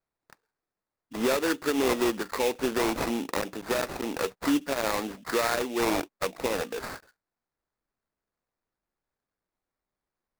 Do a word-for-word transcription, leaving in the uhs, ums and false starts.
The other permitted the cultivation and possession of two pounds dry weight of cannabis.